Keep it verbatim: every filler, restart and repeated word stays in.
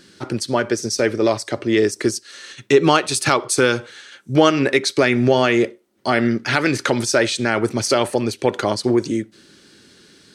happened to my business over the last couple of years, because it might just help to, one, explain why I'm having this conversation now with myself on this podcast or with you.